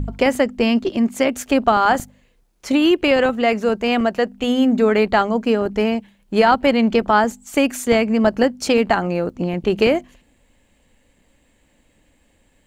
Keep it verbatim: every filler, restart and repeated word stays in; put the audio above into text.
आप कह सकते हैं कि इंसेक्ट्स के पास थ्री पेयर ऑफ लेग्स होते हैं, मतलब तीन जोड़े टांगों के होते हैं, या फिर इनके पास सिक्स लेग मतलब छह टांगे होती हैं। ठीक है,